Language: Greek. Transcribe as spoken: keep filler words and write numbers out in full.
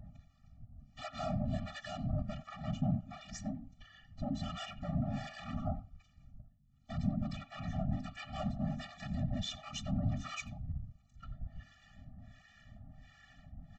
στο μέγεθός μου.